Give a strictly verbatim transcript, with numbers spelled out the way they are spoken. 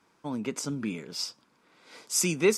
and get some beers. See, this